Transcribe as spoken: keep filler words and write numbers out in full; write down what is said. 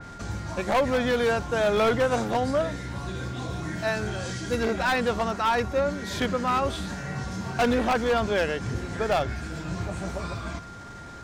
Ik hoop dat jullie het uh, leuk hebben gevonden. En uh, dit is het einde van het item, Super Mouse. En nu ga ik weer aan het werk. Bedankt.